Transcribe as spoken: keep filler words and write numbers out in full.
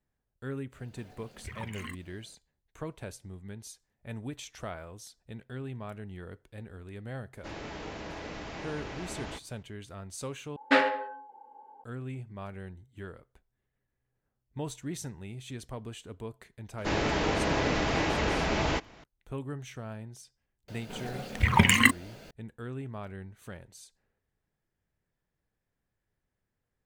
early printed books and their readers, protest movements, and witch trials in early modern Europe and early America. Her research centers on social early modern Europe. Most recently, she has published a book entitled Pilgrim Shrines, Nature, and History in Early Modern France.